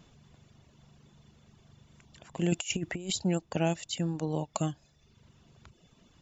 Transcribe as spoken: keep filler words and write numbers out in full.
включи песню крафтим блока